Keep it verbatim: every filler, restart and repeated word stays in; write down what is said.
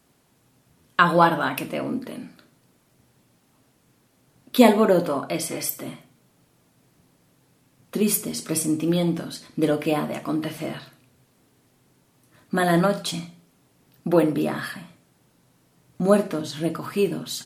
Aguarda a que te unten. ¿Qué alboroto es este? Tristes presentimientos de lo que ha de acontecer. Mala noche, buen viaje. Muertos recogidos